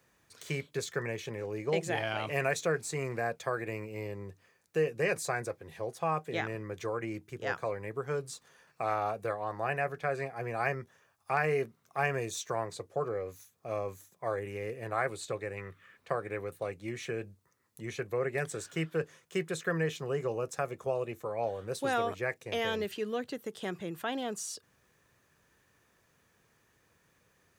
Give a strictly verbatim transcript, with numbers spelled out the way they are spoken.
keep discrimination illegal. Exactly. Yeah. And I started seeing that targeting in, they, they had signs up in Hilltop and yeah. in majority people yeah. of color neighborhoods. Uh, their online advertising. I mean, I'm I I'm a strong supporter of of R eighty-eight, and I was still getting targeted with like, you should you should vote against this. Keep keep discrimination legal. Let's have equality for all. And this was well, the Reject campaign. And if you looked at the campaign finance